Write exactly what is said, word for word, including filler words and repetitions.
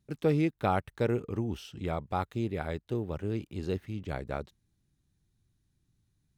اگر تۄہہِ كاٹھكرٕ روٗس یا باقٕے رعایتو ورٲے اضٲفی جایداد۔